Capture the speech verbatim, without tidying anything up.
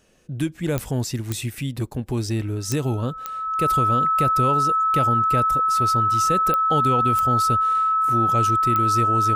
Depuis la France, il vous suffit de composer le zéro un quatre-vingts quatorze quarante-quatre soixante-dix-sept. En dehors de France, vous rajoutez le zéro zéro